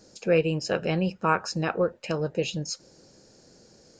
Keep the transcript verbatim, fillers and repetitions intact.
ratings of any Fox network television special.